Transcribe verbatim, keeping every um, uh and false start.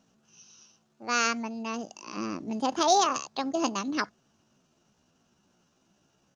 Và mình à, mình sẽ thấy à, trong cái hình ảnh học